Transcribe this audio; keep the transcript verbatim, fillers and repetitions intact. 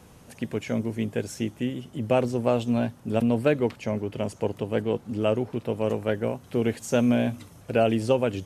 pociągów Intercity i bardzo ważne dla nowego ciągu transportowego, dla ruchu towarowego, który chcemy realizować